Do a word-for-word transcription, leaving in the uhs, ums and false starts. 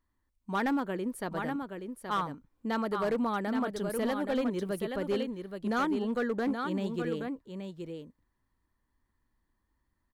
மணமகளின் சபதம். மணமகளின் சபதம். நமது வருமானம் மற்றும் செலவுகளை நிர்வகிப்பதில் நான் உங்களுடன் இணைகிறேன். இணைகிறேன்.